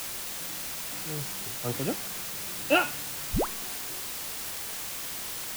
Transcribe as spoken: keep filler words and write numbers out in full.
안 꺼져? 야!